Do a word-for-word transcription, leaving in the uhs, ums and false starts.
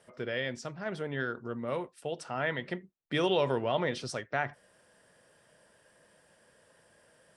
today. And sometimes when you're remote full time, it can be a little overwhelming. It's just like back